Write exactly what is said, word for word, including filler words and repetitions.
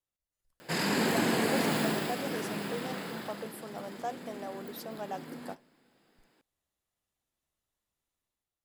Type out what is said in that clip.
Los anillos planetarios desempeñan un papel fundamental en la evolución galáctica.